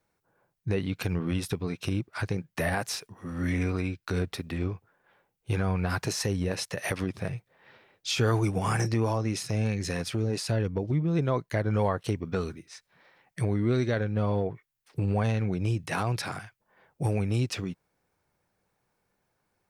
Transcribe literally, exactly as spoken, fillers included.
that you can reasonably keep, I think that's really good to do. You know, not to say yes to everything. Sure, we want to do all these things and it's really exciting, but we really know got to know our capabilities. And we really got to know when we need downtime, when we need to re-